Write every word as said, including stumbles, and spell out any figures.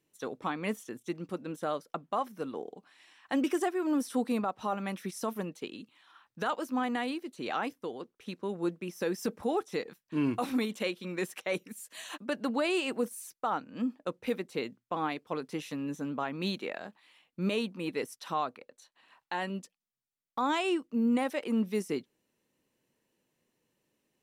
or prime ministers didn't put themselves above the law. And because everyone was talking about parliamentary sovereignty, that was my naivety. I thought people would be so supportive mm. of me taking this case. But the way it was spun or pivoted by politicians and by media made me this target. And I never envisaged